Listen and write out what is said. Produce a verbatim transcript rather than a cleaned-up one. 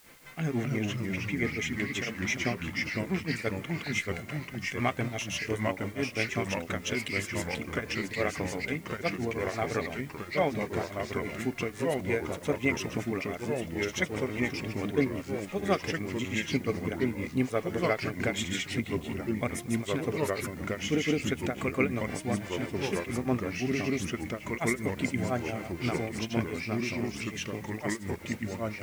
ale również pierwszy książki różnych gatunków świata. Tematem naszych rozmowy będzie książka czeskiej z rakowej, zatytułowana Wrogi. To autorka twórcze zyskuje coraz większą popularność, szczególnie większą modernizm. Poza tym w dzisiejszym programie nie ma zabraknąć garści szczytników oraz smacznego rozkazu, który przedstawia kolejną osłonę wszystkiego mądrości, który przedstawia kolejną osłonę na